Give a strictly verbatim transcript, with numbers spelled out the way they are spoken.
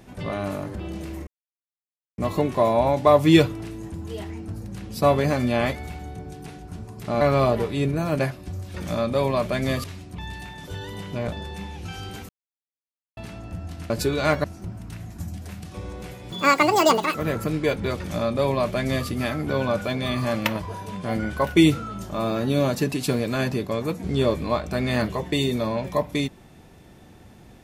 và nó không có bao vía so với hàng nhái. à, ca rờ độ in rất là đẹp. à, đâu là tai nghe đây ạ, là chữ A. À, còn rất nhiều điểm để các bạn có thể phân biệt được à, đâu là tai nghe chính hãng, đâu là tai nghe hàng hàng copy. À, nhưng mà trên thị trường hiện nay thì có rất nhiều loại tai nghe hàng copy, nó copy